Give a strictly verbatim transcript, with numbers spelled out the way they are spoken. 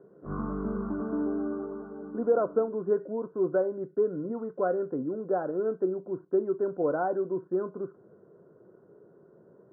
Liberação dos recursos da M P mil e quarenta e um garantem o custeio temporário dos centros